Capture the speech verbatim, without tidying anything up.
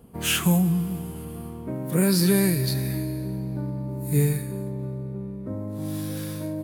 Шум в разрезе, yeah.